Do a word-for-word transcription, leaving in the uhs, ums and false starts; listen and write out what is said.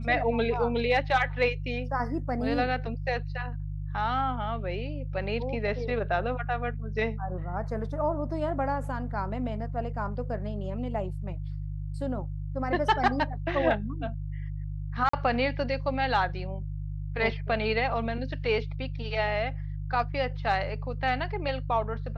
मैं उंगली उंगलियां चाट रही थी, शाही मुझे पनीर। लगा तुमसे अच्छा। हाँ हाँ भाई, पनीर की ओके। रेसिपी बता दो फटाफट मुझे। अरे वाह, चलो चलो, और वो तो यार बड़ा आसान काम है, मेहनत वाले काम तो करने ही नहीं है हमने लाइफ में। सुनो, तुम्हारे पास पनीर रखा हुआ है ना? हाँ पनीर तो देखो मैं ला दी हूँ, फ्रेश ओके। पनीर है और मैंने उसे टेस्ट भी किया है, काफी अच्छा है। एक होता है ना कि मिल्क पाउडर से